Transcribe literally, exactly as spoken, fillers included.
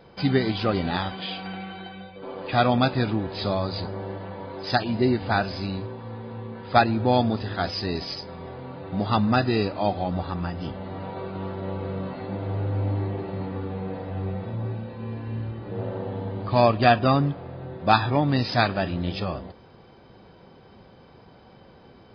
ترتیب اجرای نقش، کرامت رودساز، سعیده فرزی، فریبا متخصص، محمد آقا محمدی. کارگردان بهرام سروری نژاد.